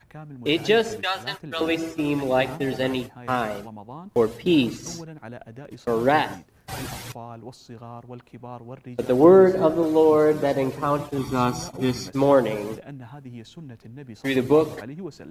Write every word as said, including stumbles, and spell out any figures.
It just doesn't really seem like there's any time for peace or rest. But the word of the Lord that encounters us this morning through the book